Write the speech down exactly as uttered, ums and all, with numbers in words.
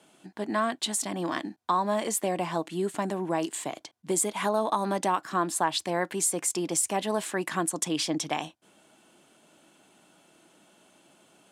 But not just anyone. Alma is there to help you find the right fit. Visit helloalma.com slash therapy sixty to schedule a free consultation today.